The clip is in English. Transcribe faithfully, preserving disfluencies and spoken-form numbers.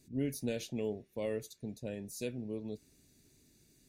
Roots National Forest contains seven wilderness